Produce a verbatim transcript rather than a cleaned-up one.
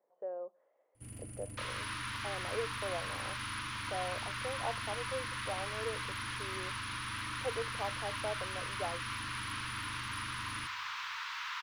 so it's good for me. Um, my ears full right now, so I think I'll probably just download it just to put this podcast up and let you guys